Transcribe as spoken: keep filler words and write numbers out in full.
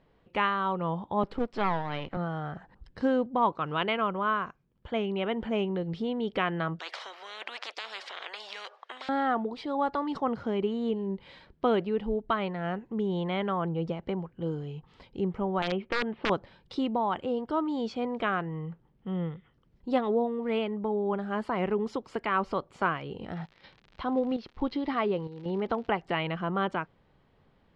เก้าเนาะ Auto Joy อ่าคือบอกก่อนว่าแน่นอนว่าเพลงนี้เป็นเพลงหนึ่งที่มีการนำไป cover ด้วยกีตาร์ไฟฟ้านี่เยอะมากมุกเชื่อว่าต้องมีคนเคยได้ยินเปิด YouTube ไปนะมีแน่นอนเยอะแยะไปหมดเลย improvise ต้นสดคีย์บอร์ดเองก็มีเช่นกันอืมอย่างวง Rainbow นะคะสายรุ้งสุกสกาวสดใสอ่ะถ้ามุกมีพูดชื่อไทยอย่างนี้นี่ไม่ต้องแปลกใจนะคะมาจาก